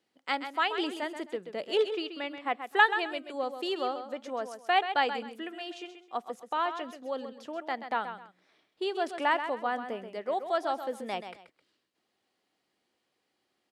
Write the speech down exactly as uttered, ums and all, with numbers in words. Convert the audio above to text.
and finally sensitive, the ill treatment had flung him into a fever which was fed by the inflammation of his parched and swollen throat and tongue. He was glad for one thing, the rope was off his neck.